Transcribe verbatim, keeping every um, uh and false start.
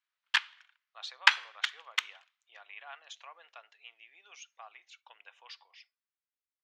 La seva coloració varia, i a l'Iran es troben tant individus pàl·lids com de foscos.